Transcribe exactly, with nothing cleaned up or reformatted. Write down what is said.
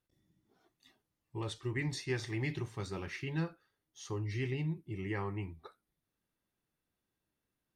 Les províncies limítrofes de la Xina són Jilin i Liaoning.